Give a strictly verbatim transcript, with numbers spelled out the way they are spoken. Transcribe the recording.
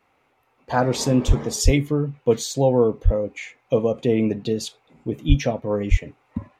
Patterson took the safer but slower approach of updating the disk with each operation.